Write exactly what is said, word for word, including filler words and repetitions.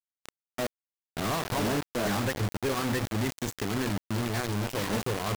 اه طبعا عندك امبابي وعندك فينيسيوس كمان الاثنين يعني ما شاء الله سرعات